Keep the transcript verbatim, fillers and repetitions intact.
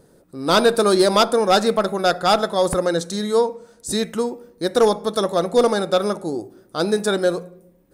నాణ్యతలో ఏమాత్రం రాజీ పడకుండా కార్లకు అవసరమైన స్టీరియో, సీట్లు, ఇతర ఉత్పత్తులకు అనుకూలమైన ధరలకు అందించడమే